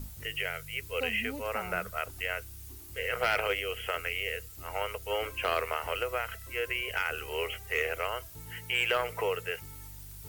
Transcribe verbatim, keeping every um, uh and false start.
جوی بارش باران در برخی از محورهای استانهای اصفهان، قم، چهارمحال بختیاری، البرز، تهران، ایلام، کردستان